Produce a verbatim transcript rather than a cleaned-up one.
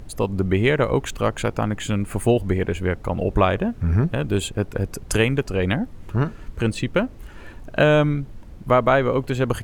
dat de beheerder ook straks uiteindelijk zijn vervolgbeheerders weer kan opleiden. Mm-hmm. Hè, dus het, het train de trainer mm-hmm. principe. Um, waarbij we ook dus hebben